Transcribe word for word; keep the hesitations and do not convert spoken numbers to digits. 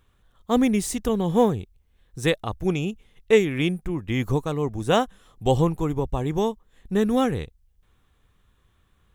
আমি নিশ্চিত নহয় যে আপুনি এই ঋণটোৰ দীৰ্ঘকালৰ বোজা বহন কৰিব পাৰিব নে নোৱাৰে।